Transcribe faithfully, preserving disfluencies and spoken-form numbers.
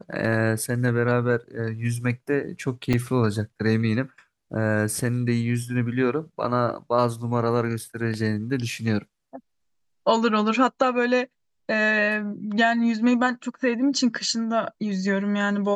Ee, seninle beraber e, yüzmekte çok keyifli olacaktır eminim. Ee, senin de iyi yüzdüğünü biliyorum. Bana bazı numaralar göstereceğini de düşünüyorum. Olur olur. Hatta böyle e, yani yüzmeyi ben çok sevdiğim için kışın da yüzüyorum yani bol